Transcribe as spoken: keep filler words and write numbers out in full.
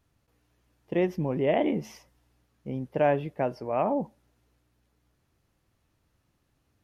Três mulheres? em traje casual?